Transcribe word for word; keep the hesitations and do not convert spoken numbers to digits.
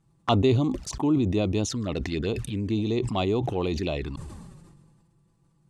അദ്ദേഹം സ്കൂൾ വിദ്യാഭ്യാസം നടത്തിയത് ഇന്ത്യയിലെ മയോ കോളേജിലായിരുന്നു.